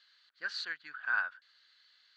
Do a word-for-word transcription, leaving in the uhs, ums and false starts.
Yes, sir, you have.